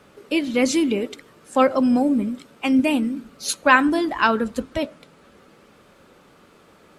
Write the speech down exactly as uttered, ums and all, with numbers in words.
Irresolute for a moment, and then scrambled out of the pit.